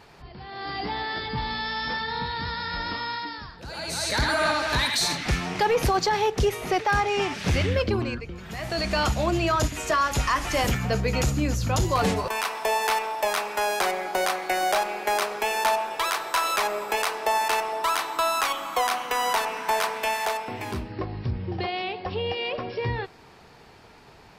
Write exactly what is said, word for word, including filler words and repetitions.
कभी सोचा है कि सितारे दिन में क्यों नहीं दिखते? मैं तो लिखा only on stars eight ten, the biggest news from Bollywood.